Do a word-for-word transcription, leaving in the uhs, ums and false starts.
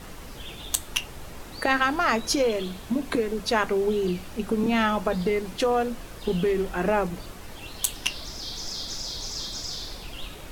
Kaka me acel mukelo cato wil i kunyango pa del col obedo arabu.